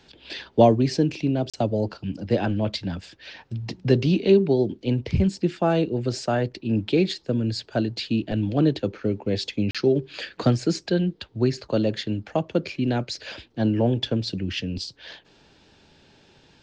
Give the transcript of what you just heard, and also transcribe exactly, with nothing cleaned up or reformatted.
While recent cleanups are welcome, they are not enough. The D A will intensify oversight, engage the municipality, and monitor progress to ensure consistent waste collection, proper cleanups, and long-term solutions.